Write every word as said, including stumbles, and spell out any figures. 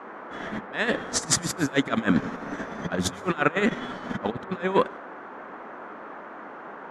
Mais c'est ça quand même. Je suis en arrêt, on retourne